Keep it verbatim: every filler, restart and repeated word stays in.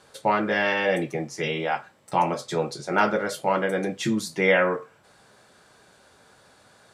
respondent, and you can say uh, Thomas Jones is another respondent, and then choose their